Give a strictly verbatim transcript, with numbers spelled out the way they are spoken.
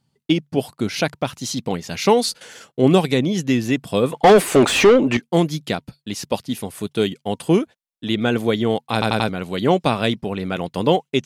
Et pour que chaque participant ait sa chance, on organise des épreuves en fonction du handicap. Les sportifs en fauteuil entre eux, les malvoyants à malvoyants, pareil pour les malentendants, et